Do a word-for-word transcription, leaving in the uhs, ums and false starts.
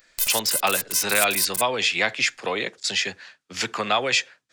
ale zrealizowałeś jakiś projekt, w sensie wykonałeś